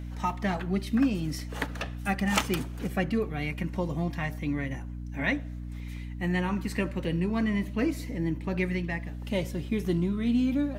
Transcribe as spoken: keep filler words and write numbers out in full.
popped out, which means I can actually, if I do it right, I can pull the whole entire thing right out, all right? And then I'm just gonna put a new one in its place and then plug everything back up. Okay, so here's the new radiator.